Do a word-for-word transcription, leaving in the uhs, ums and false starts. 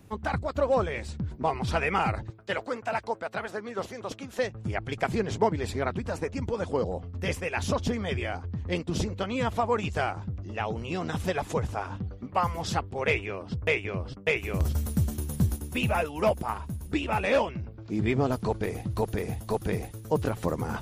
Montar cuatro goles. Vamos a Demar. Te lo cuenta la COPE a través del mil doscientos quince y aplicaciones móviles y gratuitas de tiempo de juego. Desde las ocho y media, en tu sintonía favorita. La unión hace la fuerza. Vamos a por ellos, ellos, ellos. ¡Viva Europa! ¡Viva León! Y viva la COPE, COPE, COPE. Otra forma